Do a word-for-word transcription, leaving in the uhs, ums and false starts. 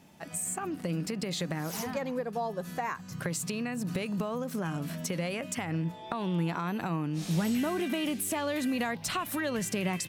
That's something to dish about. You're getting rid of all the fat. Christina's Big Bowl of Love, today at ten, only on OWN. When motivated sellers meet our tough real estate experts,